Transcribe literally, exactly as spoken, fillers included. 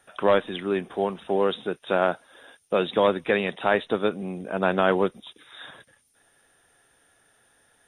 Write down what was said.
growth is really important for us, that uh, those guys are getting a taste of it and, and they know what it's,